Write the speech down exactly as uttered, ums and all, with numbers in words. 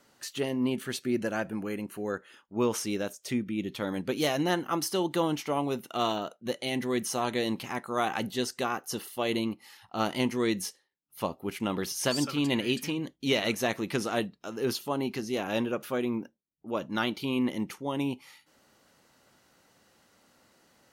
Gen Need for Speed that I've been waiting for. We'll see. That's to be determined. But yeah, and then I'm still going strong with uh the Android saga in Kakarot. I just got to fighting uh androids. Fuck, which numbers? seventeen, seventeen and eighteen? eighteen? Yeah, exactly. Because I it was funny because yeah, I ended up fighting what nineteen and twenty.